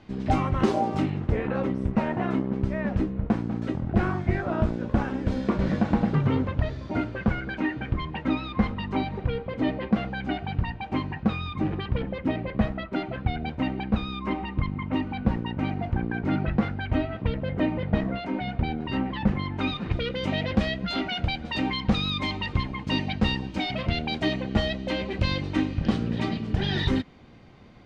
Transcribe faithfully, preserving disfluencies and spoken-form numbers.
Come on, get up, stand up, yeah. Don't give up the fight.